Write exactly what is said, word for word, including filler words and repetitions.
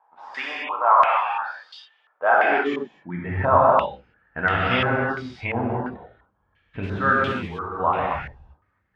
seeing with our eyes that which we beheld, and our hands handled concerning the word of life.